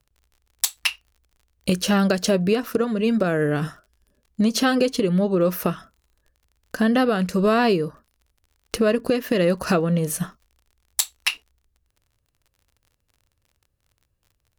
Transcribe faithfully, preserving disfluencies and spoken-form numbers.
Ekyanga kya Biafra omuri Mbarara n'ekyanga ekirimu oburofa kandi abantu baayo tibarikweferayo kuhaboneza.